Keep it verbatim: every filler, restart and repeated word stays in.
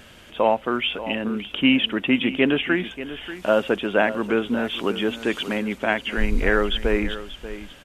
offers in key strategic industries uh, such as agribusiness, logistics, manufacturing, aerospace,